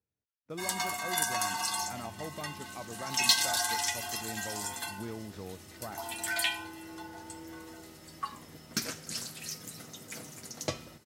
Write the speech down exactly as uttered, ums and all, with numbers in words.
The London Overground, and a whole bunch of other random stuff that possibly involves wheels or tracks.